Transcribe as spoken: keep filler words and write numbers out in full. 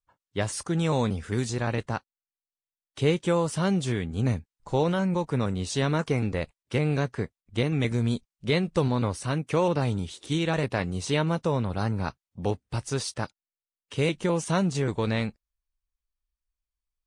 靖国王に封じられた。慶享さんじゅうにねん、江南国の西山県で、元覚、元恵、元友の三兄弟に率いられた西山党の乱が勃発した。慶享さんじゅうごねん、